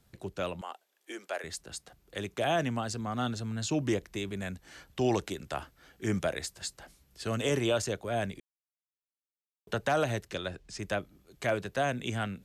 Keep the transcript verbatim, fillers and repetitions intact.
vaikutelma ympäristöstä. Eli äänimaisema on aina semmoinen subjektiivinen tulkinta ympäristöstä. Se on eri asia kuin ääni. Mutta tällä hetkellä sitä käytetään ihan